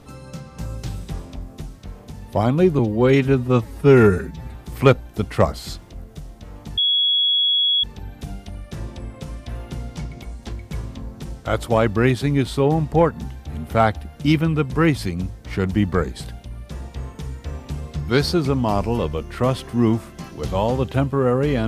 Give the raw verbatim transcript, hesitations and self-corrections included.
Finally, the weight of the third. Flip the truss. That's why bracing is so important. In fact, even the bracing should be braced. This is a model of a trussed roof with all the temporary and